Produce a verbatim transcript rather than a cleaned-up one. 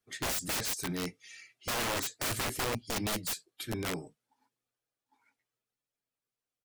his destiny. He knows everything he needs to know.